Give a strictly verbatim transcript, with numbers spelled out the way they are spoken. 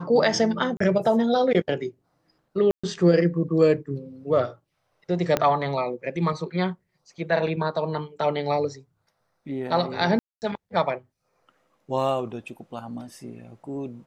aku S M A berapa tahun yang lalu ya berarti? Lulus dua ribu dua puluh dua. Itu tiga tahun yang lalu. Berarti masuknya sekitar lima atau enam tahun yang lalu sih. Iya. Kalau iya. Ahan S M A kapan? Wah, udah cukup lama sih. Aku